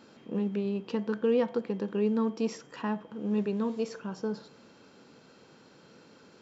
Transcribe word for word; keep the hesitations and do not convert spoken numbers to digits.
maybe category after category know this kind maybe know these classes